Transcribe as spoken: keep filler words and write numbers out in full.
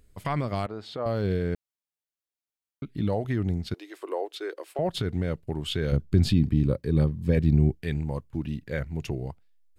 Og fremadrettet, så øh, i lovgivningen, så de kan få lov til at fortsætte med at producere benzinbiler, eller hvad de nu end måtte putte i af motorer.